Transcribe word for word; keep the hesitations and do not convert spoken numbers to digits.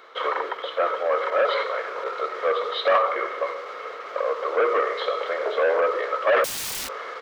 When you spend more than estimated, it doesn't stop you from uh, delivering something that's already in the pipe.